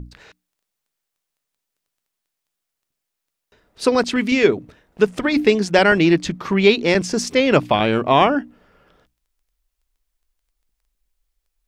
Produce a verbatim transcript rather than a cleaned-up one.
So let's review. The three things that are needed to create and sustain a fire are